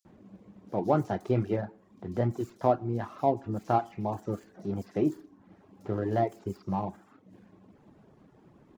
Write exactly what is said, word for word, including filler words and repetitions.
But once I came here, the dentist taught me how to massage muscles in his face to relax his mouth.